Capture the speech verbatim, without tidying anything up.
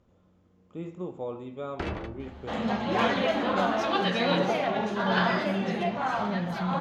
Please look for Livia when you reach Presbyterian.